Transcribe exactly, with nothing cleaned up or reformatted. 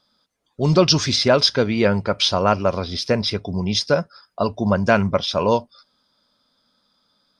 Un dels oficials que havia encapçalat la resistència comunista, el comandant Barceló.